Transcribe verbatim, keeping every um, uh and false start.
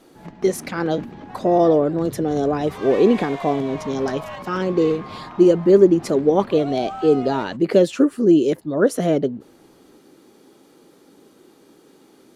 this kind of call or anointing on your life, or any kind of call or anointing in your life, finding the ability to walk in that in God. Because truthfully, if Marissa had to